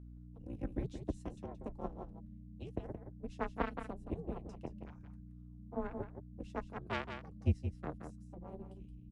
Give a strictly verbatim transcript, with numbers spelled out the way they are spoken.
When we have reached the center of the globe, either we shall find some new way to get God, or we shall come back like these folks away.